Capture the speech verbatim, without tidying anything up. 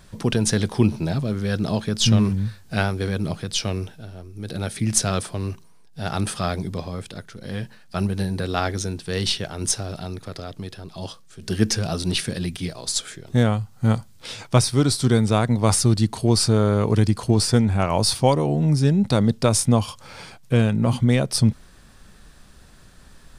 potenzielle Kunden, ja, weil wir werden auch jetzt schon, mhm. äh, wir werden auch jetzt schon äh, mit einer Vielzahl von äh, Anfragen überhäuft aktuell, wann wir denn in der Lage sind, welche Anzahl an Quadratmetern auch für Dritte, also nicht für L E G auszuführen. Ja, ja. Was würdest du denn sagen, was so die große oder die großen Herausforderungen sind, damit das noch, äh, noch mehr zum